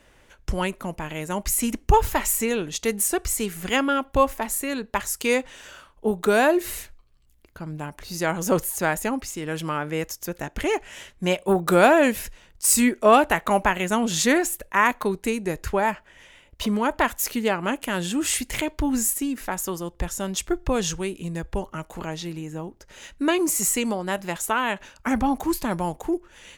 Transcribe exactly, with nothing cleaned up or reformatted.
point de comparaison. Puis c'est pas facile, je te dis ça, puis c'est vraiment pas facile parce que au golf, comme dans plusieurs autres situations, puis c'est là je m'en vais tout de suite après, mais au golf, tu as ta comparaison juste à côté de toi. Puis moi, particulièrement, quand je joue, je suis très positive face aux autres personnes. Je peux pas jouer et ne pas encourager les autres. Même si c'est mon adversaire, un bon coup, c'est un bon coup.